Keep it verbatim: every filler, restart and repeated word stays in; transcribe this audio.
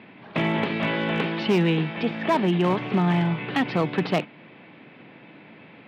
TUI. Discover your smile. Atoll Protect.